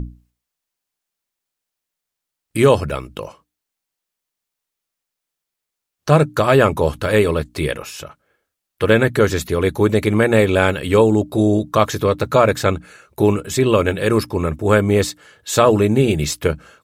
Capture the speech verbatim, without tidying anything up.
Johdanto. Tarkka ajankohta ei ole tiedossa. Todennäköisesti oli kuitenkin meneillään joulukuu kaksituhattakahdeksan, kun silloinen eduskunnan puhemies Sauli Niinistö